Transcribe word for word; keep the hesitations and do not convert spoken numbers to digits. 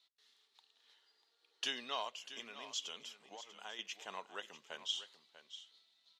Do not, in an instant, what an age cannot recompense.